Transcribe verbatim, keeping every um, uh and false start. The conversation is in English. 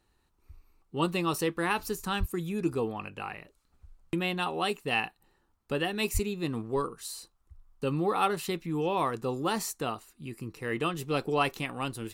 One thing I'll say, perhaps it's time for you to go on a diet. You may not like that, but that makes it even worse. The more out of shape you are, the less stuff you can carry. Don't just be like, well, I can't run, so I'm just